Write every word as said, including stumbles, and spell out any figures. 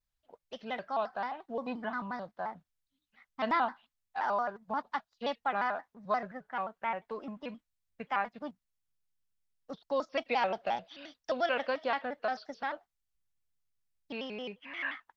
एक लड़का होता है, वो भी ब्राह्मण होता है है ना, और बहुत अच्छे पढ़ा वर्ग का होता है, तो इनके पिताजी को उसको उससे प्यार होता है। तो वो लड़का क्या करता है उसके साथ कि